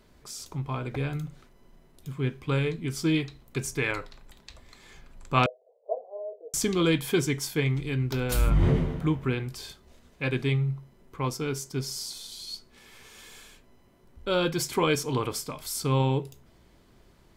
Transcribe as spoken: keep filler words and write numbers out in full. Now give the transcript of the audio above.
compile again. If we hit play, you see it's there. But simulate physics thing in the blueprint editing process, this uh, destroys a lot of stuff. So